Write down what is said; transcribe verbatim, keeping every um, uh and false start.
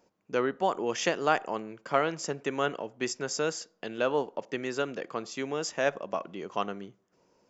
the report will shed light on current sentiment of businesses and level of optimism that consumers have about the economy